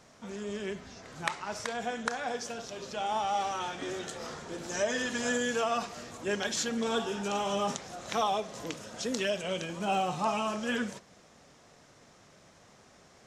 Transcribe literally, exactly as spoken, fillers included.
نعسهناش شجاني بالليلة يمشي ماينا خاف شنيرنا هانم